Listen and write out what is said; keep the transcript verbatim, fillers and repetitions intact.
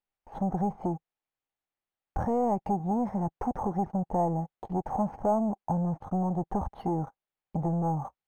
sont dressés, prêts à accueillir la poutre horizontale qui les transforme en instruments de torture et de mort.